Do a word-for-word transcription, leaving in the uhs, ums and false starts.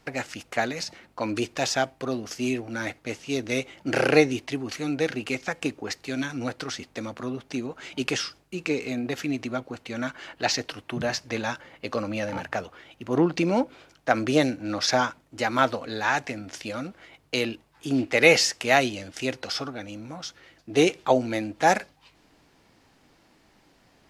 cargas fiscales con vistas a producir una especie de redistribución de riqueza que cuestiona nuestro sistema productivo y que, y que en definitiva cuestiona las estructuras de la economía de mercado. Y por último, también nos ha llamado la atención el interés que hay en ciertos organismos de aumentar